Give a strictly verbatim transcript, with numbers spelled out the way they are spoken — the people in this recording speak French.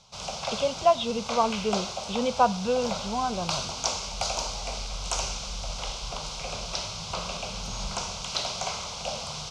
Et quelle place je vais pouvoir lui donner? Je n'ai pas besoin d'un homme.